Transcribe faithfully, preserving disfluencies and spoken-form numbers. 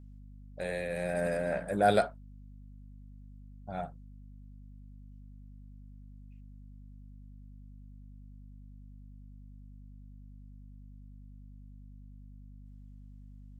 آه لا لا. آه.